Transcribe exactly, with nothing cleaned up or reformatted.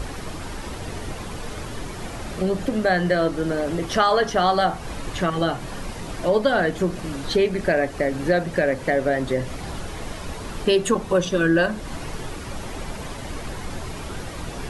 Unuttum ben de adını. Çağla Çağla. Çağla. O da çok şey bir karakter. Güzel bir karakter bence. Şey çok başarılı.